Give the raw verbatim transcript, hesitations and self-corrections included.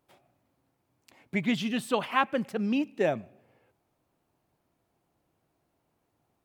because you just so happen to meet them.